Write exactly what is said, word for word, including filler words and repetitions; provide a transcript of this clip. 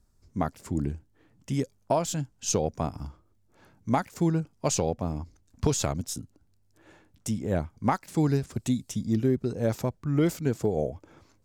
magtfulde. De er også sårbare. Magtfulde og sårbare på samme tid. De er magtfulde, fordi de i løbet af forbløffende få år